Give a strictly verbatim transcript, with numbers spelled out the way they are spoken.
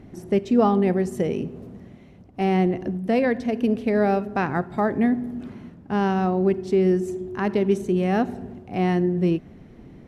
that you all never see. And they are taken care of by our partner, uh, which is I W C F and the